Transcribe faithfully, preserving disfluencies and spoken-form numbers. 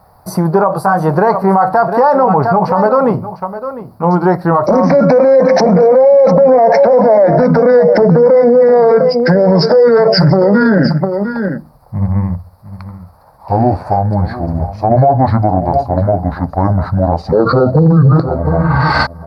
سی و دو را پسند دیرکتری مکتب که نموش نموش همدونی نمو دیرکتری مکتب دو دیرکتر داره مکتب دو دیرکتر داره جانسته یا چیزالی حالا فهمو انشالله سلامت باشی برادر سلامت باشی پایم شما رسید